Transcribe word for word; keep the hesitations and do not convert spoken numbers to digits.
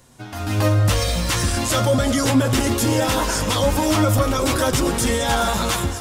Sapo mengi umepitia, maovu ulofanya ukajutia.